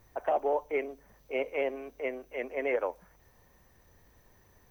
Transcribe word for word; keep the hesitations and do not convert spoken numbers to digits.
a cabo en, en, en, en enero.